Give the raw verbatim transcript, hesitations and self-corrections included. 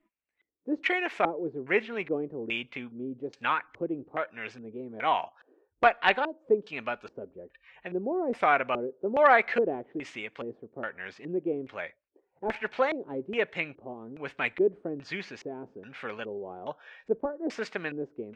This train of thought was originally going to lead to me just not putting partners in the game at all. But I got thinking about the subject, and the more I thought about it, the more I could actually see a place for partners in the gameplay. After playing Idea Ping Pong with my good friend Zeus Assassin for a little while, the partner system in this game